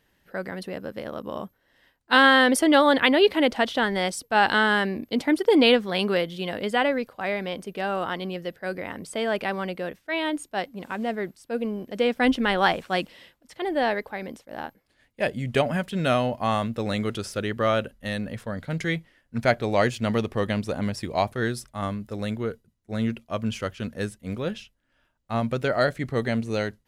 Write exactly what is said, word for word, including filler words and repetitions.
programs we have available. Um, so Nolan, I know you kind of touched on this, but um, in terms of the native language, you know, is that a requirement to go on any of the programs? Say, like, I want to go to France, but, you know, I've never spoken a day of French in my life. Like, what's kind of the requirements for that? Yeah, you don't have to know um, the language to study abroad in a foreign country. In fact, a large number of the programs that M S U offers, um, the language language of instruction is English. Um, but there are a few programs that are